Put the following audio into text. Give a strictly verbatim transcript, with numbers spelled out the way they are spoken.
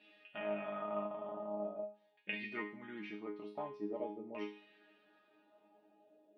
гідроакумулюючих електростанцій. Зараз ви можете